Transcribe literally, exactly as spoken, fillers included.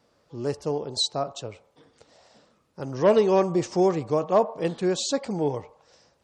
little in stature. And running on before, he got up into a sycamore